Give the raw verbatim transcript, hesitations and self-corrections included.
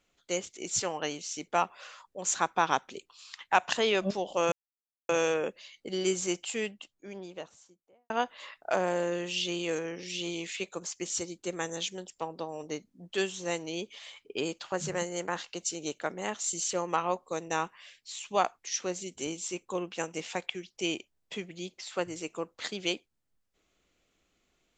test et si on ne réussit pas, on ne sera pas rappelé. Après, euh, pour euh, euh, les études universitaires, euh, j'ai euh, j'ai fait comme spécialité management pendant des deux années et troisième année marketing et commerce. Ici au Maroc, on a soit choisi des écoles ou bien des facultés publiques, soit des écoles privées.